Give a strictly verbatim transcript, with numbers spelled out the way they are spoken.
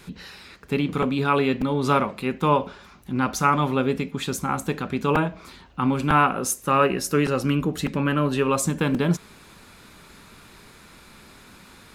který probíhal jednou za rok. Je to napsáno v Levitiku šestnácté kapitole a možná stojí za zmínku připomenout, že vlastně ten den